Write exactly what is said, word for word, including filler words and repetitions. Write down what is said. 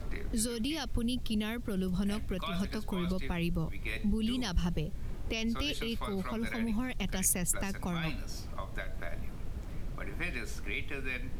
যদি আপুনি কিনাৰ প্ৰলোভনক প্ৰতিহত কৰিব পাৰিব বুলি নাভাবে তেন্তে এই কৌশলসমূহৰ এটা চেষ্টা কৰক।